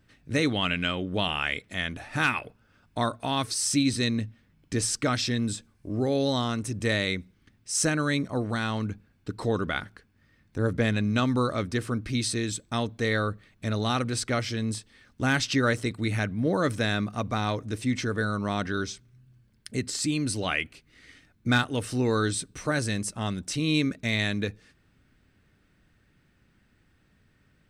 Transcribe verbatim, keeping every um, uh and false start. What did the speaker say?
They want to know why and how. Our off-season discussions roll on today, centering around the quarterback. There have been a number of different pieces out there and a lot of discussions. Last year, I think we had more of them about the future of Aaron Rodgers. It seems like Matt LaFleur's presence on the team and